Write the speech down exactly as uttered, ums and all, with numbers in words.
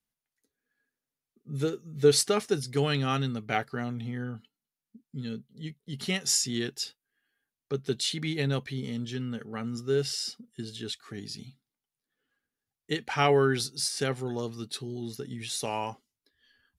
the the stuff that's going on in the background here, you know, you, you can't see it, but the Chibi N L P engine that runs this is just crazy. It powers several of the tools that you saw.